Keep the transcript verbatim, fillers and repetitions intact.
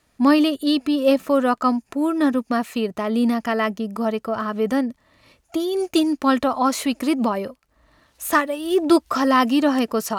मैले इपिएफओ रकम पूर्ण रूपमा फिर्ता लिनाका लागि गरेको आवेदन तिन तिनपल्ट अस्वीकृत भयो। साह्रै दुःख लागिरहेको छ।